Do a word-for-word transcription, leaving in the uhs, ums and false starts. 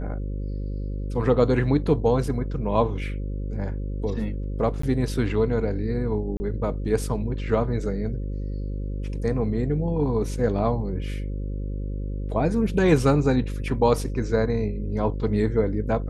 Né? São jogadores muito bons e muito novos. Né? Pô, o próprio Vinícius Júnior ali, o Mbappé são muito jovens ainda. Acho que tem no mínimo, sei lá, uns quase uns dez anos ali de futebol, se quiserem em alto nível ali, dá